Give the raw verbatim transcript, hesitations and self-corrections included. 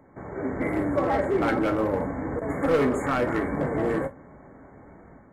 Bangalore coinciding with